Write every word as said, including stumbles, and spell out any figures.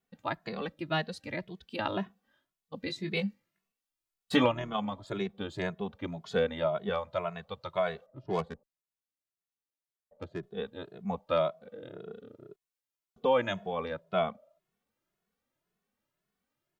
että vaikka jollekin väitöskirjatutkijalle sopisi hyvin. Silloin nimenomaan, kun se liittyy siihen tutkimukseen ja, ja on tällainen totta kai suosittu, mutta toinen puoli, että